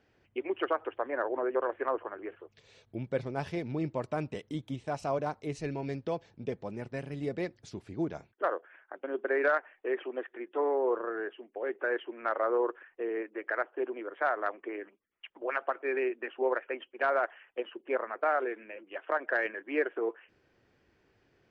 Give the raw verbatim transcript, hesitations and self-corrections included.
y muchos actos también, algunos de ellos relacionados con el Bierzo. Un personaje muy importante y quizás ahora es el momento de poner de relieve su figura. Claro, Antonio Pereira es un escritor, es un poeta, es un narrador eh, de carácter universal, aunque buena parte de, de su obra está inspirada en su tierra natal, en, en Villafranca, en el Bierzo.